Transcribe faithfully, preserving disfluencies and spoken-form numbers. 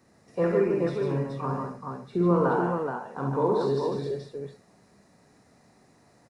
every instrument on, on to allow, and both sisters